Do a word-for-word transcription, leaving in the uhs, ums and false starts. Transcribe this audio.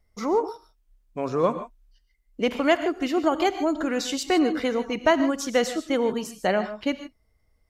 Bonjour. Bonjour. Les premières conclusions de l'enquête montrent que le suspect ne présentait pas de motivation terroriste. Alors, quelle